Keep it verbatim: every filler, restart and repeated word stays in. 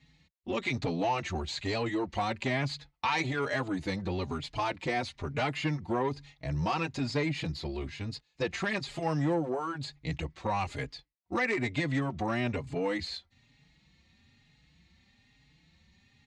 Looking to launch or scale your podcast? I Hear Everything delivers podcast production, growth, and monetization solutions that transform your words into profit. Ready to give your brand a voice?